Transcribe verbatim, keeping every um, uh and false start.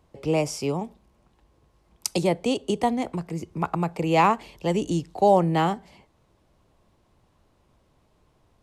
πλαίσιο, γιατί ήταν μακρι, μα, μακριά, δηλαδή η εικόνα